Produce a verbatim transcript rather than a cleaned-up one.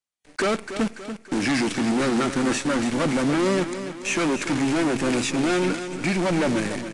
Coq, le juge au tribunal international du droit de la mer, sur le tribunal international du droit de la mer.